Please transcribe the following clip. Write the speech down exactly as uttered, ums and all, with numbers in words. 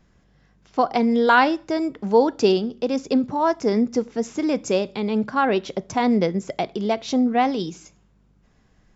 For enlightened voting, it is important to facilitate and encourage attendance at election rallies.